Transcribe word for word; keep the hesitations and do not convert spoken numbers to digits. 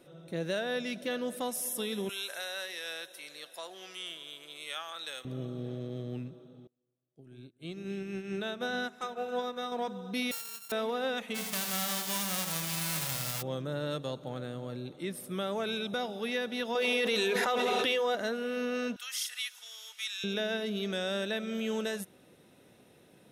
كذلك نفصل الآيات لقوم يعلمون قل إنما حرم ربي الفواحش ما ظهر منها وما بطن والإثم والبغي بغير الحق وأن تشركوا بالله ما لم ينزل